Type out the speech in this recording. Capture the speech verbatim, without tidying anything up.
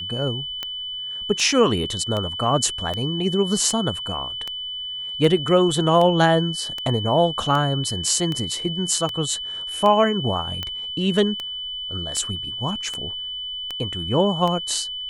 go. But surely it is none of God's planning, neither of the Son of God. Yet it grows in all lands and in all climes, and sends its hidden suckers far and wide, even, unless we be watchful, into your hearts